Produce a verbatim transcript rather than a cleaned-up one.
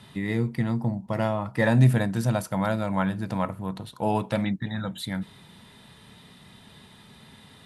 video que uno compraba, que eran diferentes a las cámaras normales de tomar fotos, o también tenían la opción.